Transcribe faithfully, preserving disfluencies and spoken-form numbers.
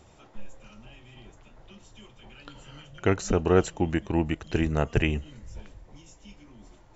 как собрать кубик рубик три на три